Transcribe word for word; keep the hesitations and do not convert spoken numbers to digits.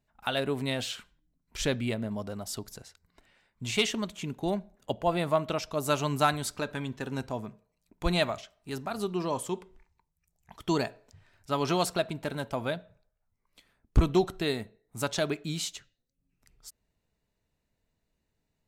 ale również przebijemy modę na sukces. W dzisiejszym odcinku opowiem Wam troszkę o zarządzaniu sklepem internetowym, ponieważ jest bardzo dużo osób, które założyło sklep internetowy, produkty zaczęły iść,